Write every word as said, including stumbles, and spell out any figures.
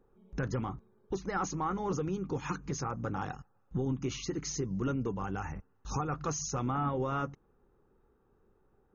तर्जमा, उसने आसमानों और जमीन को हक के साथ बनाया, वो उनके शिर्क से बुलंद बाला है। खलक़स समावात,